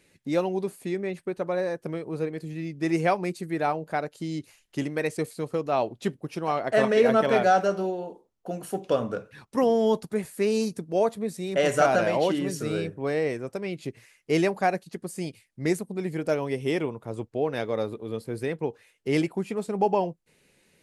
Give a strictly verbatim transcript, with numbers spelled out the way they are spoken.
E ao longo do filme, a gente pode trabalhar também os elementos de, dele realmente virar um cara que, que ele mereceu o sistema feudal. Tipo, continuar aquela... É meio aquela... na pegada do Kung Fu Panda. Pronto, perfeito, ótimo exemplo, é exatamente cara, ótimo isso, exemplo, véio. É, exatamente. Ele é um cara que, tipo assim, mesmo quando ele vira o Dragão Guerreiro, no caso o Po, né, agora usando seu exemplo, ele continua sendo bobão.